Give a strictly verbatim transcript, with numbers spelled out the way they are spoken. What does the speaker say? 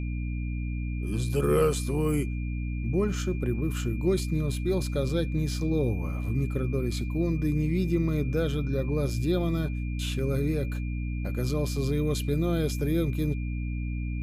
«Здравствуй!» Больше прибывший гость не успел сказать ни слова. В микродоли секунды, невидимый даже для глаз демона, человек оказался за его спиной, острием кинжала